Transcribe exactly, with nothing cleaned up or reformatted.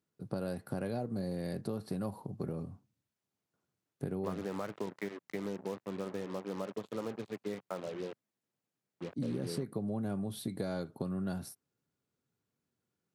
para descargarme todo este enojo, pero pero bueno. Mac DeMarco, ¿qué, qué me puedo contar de Mac DeMarco? Solamente sé que es canadiense. Y hace como una música con unas